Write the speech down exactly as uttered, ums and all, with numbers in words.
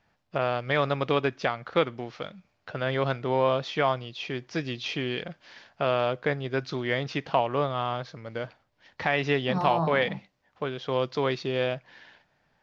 呃，没有那么多的讲课的部分，可能有很多需要你去自己去，呃，跟你的组员一起讨论啊什么的，开一些研讨会，哦，或者说做一些